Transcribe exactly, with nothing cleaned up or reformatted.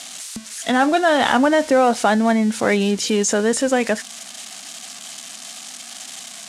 And I'm gonna I'm gonna throw a fun one in for you too. So this is like a